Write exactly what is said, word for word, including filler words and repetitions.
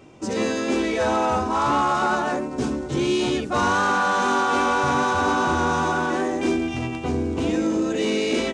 To your heart divine.